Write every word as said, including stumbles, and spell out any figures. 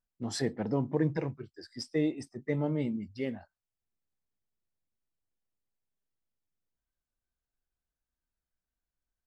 No sé, perdón por interrumpirte, es que este, este tema me, me llena.